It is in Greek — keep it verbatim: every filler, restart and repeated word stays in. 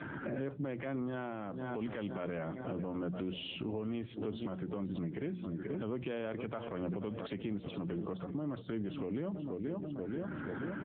Έχουμε κάνει μια πολύ καλή παρέα εδώ με τους γονείς των συμμαθητών της μικρής. Εδώ και αρκετά χρόνια. Από τότε που ξεκίνησε το συμμετοχικό σταθμό, είμαστε στο ίδιο σχολείο. σχολείο, σχολείο, σχολείο.